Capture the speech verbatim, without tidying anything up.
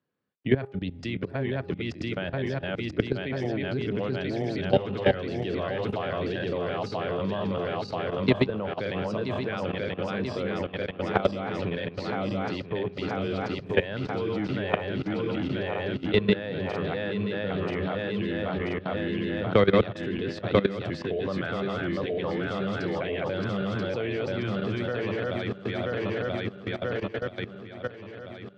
You have to be deep. How you have to be deep. How you have to be deep. Because people get more than voluntarily give out the file. They get out by a mom or out by a mom. If it don't get one, if it don't get one, if it don't get one, how do you connect? How do you deep? How do you deep? And how do you man? How do you man? In the end, you have to, you have to go through this. Go to call them out. I'm a call them out. So you're using it very, very, very, very, very, very, very.